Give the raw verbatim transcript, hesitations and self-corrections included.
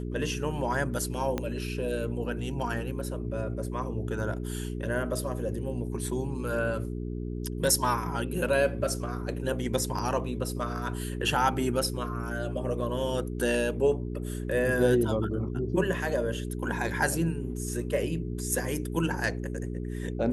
ماليش لون معين بسمعه، ماليش مغنيين معينين مثلا ب- بسمعهم وكده، لا. يعني انا بسمع في القديم ام كلثوم، آه، بسمع راب، بسمع اجنبي، بسمع عربي، بسمع شعبي، بسمع مهرجانات، آه، بوب، آه، زي طب برضه. كل حاجه يا باشا، كل حاجه، حزين، كئيب، سعيد، كل حاجه.